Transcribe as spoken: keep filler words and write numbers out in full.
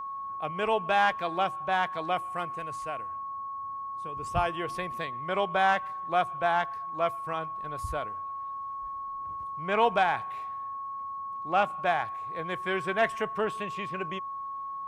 A middle back, a left back, a left front, and a setter. So the side here, same thing. Middle back, left back, left front, and a setter. Middle back, left back. And if there's an extra person, she's going to be